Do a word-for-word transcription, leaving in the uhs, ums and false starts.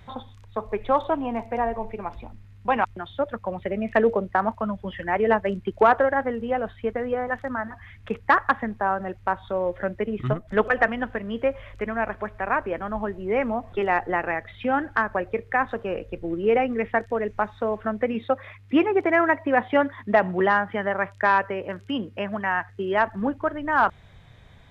sospechosos ni en espera de confirmación. Bueno, nosotros como Seremia de Salud contamos con un funcionario las veinticuatro horas del día, los siete días de la semana, que está asentado en el paso fronterizo, uh-huh. lo cual también nos permite tener una respuesta rápida. No nos olvidemos que la, la reacción a cualquier caso que, que pudiera ingresar por el paso fronterizo tiene que tener una activación de ambulancias, de rescate, en fin, es una actividad muy coordinada.